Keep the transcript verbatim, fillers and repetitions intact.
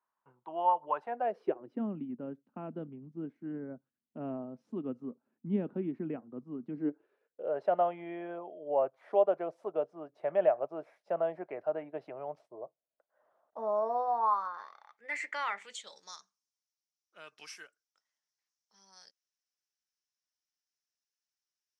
很多。我现在想象里的它的名字是呃四个字，你也可以是两个字，就是呃相当于我说的这四个字前面两个字相当于是给它的一个形容词。哦，那是高尔夫球吗？呃，不是。呃，